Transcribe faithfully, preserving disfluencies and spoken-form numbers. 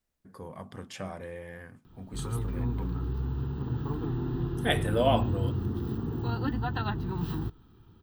ecco, approcciare con questo strumento. Eh, te lo auguro. 어, 어디 갔다 가 지금?